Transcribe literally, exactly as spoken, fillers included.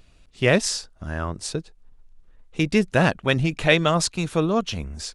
"Yes," I answered. "He did that when he came asking for lodgings."